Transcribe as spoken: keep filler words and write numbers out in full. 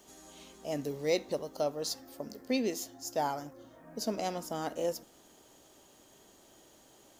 And the red pillow covers from the previous styling was from Amazon as